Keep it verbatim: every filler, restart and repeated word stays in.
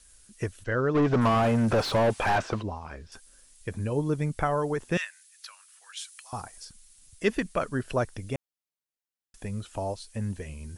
If verily the mind thus all passive lies, if no living power within its own force supplies, if it but reflect again things false and vain,